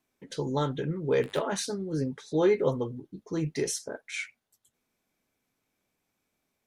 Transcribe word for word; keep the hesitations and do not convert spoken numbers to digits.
to London, where Dyson was employed on the "Weekly Dispatch".